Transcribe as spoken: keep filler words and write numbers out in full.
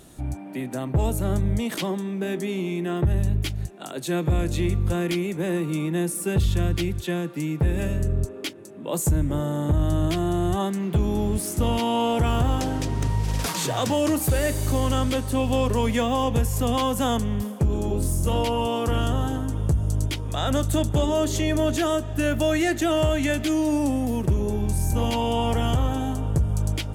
دیدم بازم میخوام ببینمت، عجب عجیب غریبه این حس شدید جدیده واسه من. دوست دارم شب و روز فکر کنم به تو و رویا بسازم. دوست دارم من و تو باشیم و جاده و یه جای دور. دوست دارم